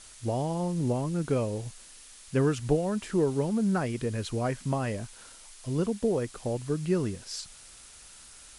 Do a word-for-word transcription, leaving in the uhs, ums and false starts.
long, long ago, there was born to a Roman knight and his wife Maia a little boy called Virgilius.